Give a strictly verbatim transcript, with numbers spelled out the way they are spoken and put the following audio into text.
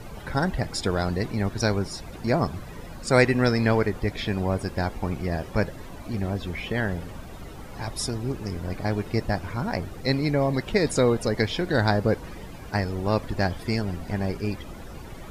context around it, you know, because I was young. So I didn't really know what addiction was at that point yet. But, you know, as you're sharing, absolutely, like I would get that high. And, you know, I'm a kid, so it's like a sugar high, but I loved that feeling. And I ate